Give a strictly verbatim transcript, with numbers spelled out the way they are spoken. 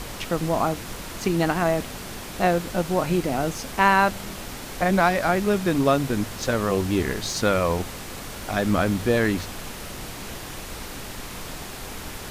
from what I've seen and heard of, of what he does. Um, and I, I lived in London several years, so I'm I'm very